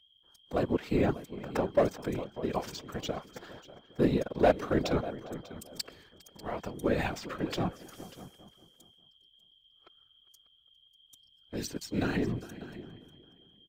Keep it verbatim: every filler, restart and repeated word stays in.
labelled here, and they'll both be the office printer. The lab printer, rather warehouse printer, is its name.